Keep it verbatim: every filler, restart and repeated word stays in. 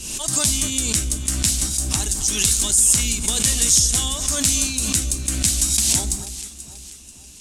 کنی هر جوری خواستی با دلش شاه کنی